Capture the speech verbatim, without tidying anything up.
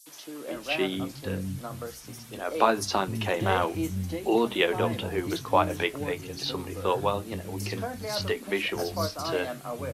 achieved, and you know, by the time they came out, audio Doctor Who was quite a big thing, and somebody thought, well, you know, we can stick visuals to